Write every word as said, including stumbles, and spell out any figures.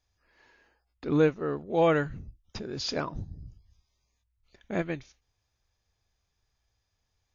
deliver water to the cell. I haven't